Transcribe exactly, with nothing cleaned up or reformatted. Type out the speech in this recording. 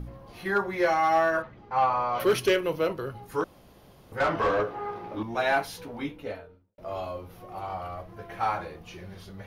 here we are. Uh, first day of November. First November, last weekend of uh, the cottage, and as a